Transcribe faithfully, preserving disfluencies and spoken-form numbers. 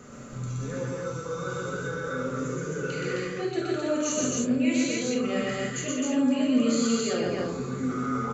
Это точно, меня съели, чуть бы он блин не съел.